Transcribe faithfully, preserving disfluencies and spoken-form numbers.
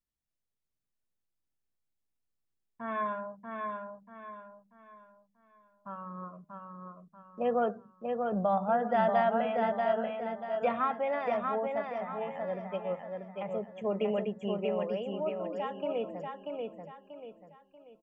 हाँ हाँ हाँ हाँ हाँ हाँ हाँ देखो, देखो, बहुत ज्यादा बहुत मेहनत ज्यादा करो। मेहनत करो। जहाँ पे ना जहाँ हो पे ना सकता हो है, अगर सकता देखो, है, अगर देखो ऐसे छोटी ऐसे मोटी चीजें छोटी हो मोटी गई वो चीजें हो तुम गई जाके वो ले तुम सकते जाके हो। ले सकते।